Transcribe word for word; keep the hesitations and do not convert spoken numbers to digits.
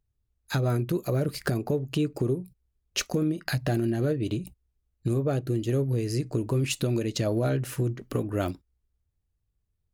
Abantu abarikuhika nk'obukaikuru kikumi ataano na babiri nibo baatungire obuhwezi kuruga omu kitongore kya World Food Program.